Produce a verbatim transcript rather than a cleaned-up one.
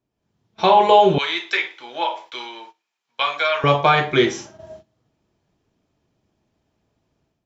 How long will it take to walk to Bunga Rampai Place?